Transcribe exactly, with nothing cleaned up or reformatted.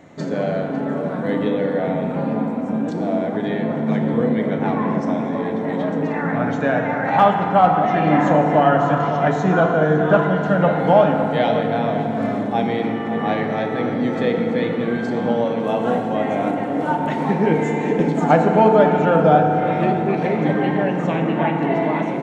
Just uh, regular, um, uh, everyday, like grooming that happens on the education. I understand. How's the crowd been treating you so far? Since I see that they definitely turned up the volume. Yeah, they have. I mean, I, I think you've taken fake news to a whole other level, but uh, it's, it's, I suppose I deserve that. Did you bring her and sign the back to his class?